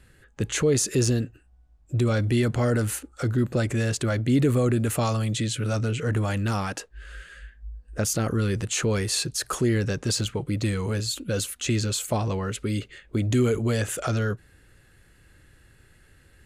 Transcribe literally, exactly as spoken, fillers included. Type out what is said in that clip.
The choice isn't, do I be a part of a group like this? Do I be devoted to following Jesus with others, or do I not? That's not really the choice. It's clear that this is what we do as, as Jesus followers. We, we do it with other